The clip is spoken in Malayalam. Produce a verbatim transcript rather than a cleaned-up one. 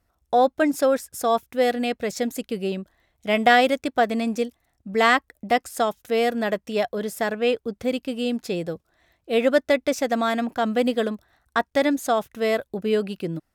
Open source സോഫ്റ്റ്‌വെയറിനെ പ്രശംസിക്കുകയും രണ്ടായിരത്തിപതിനഞ്ചിൽ black duck software നടത്തിയ ഒരു സർവേ ഉദ്ധരിക്കുകയും ചെയ്തു, എഴുപത്തെട്ട് ശതമാനം കമ്പനികളും അത്തരം സോഫ്റ്റ്‌വെയർ ഉപയോഗിക്കുന്നു.